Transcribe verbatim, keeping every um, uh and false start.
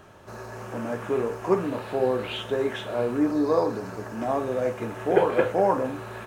When I could, couldn't afford steaks, I really loved them. But now that I can afford, afford them,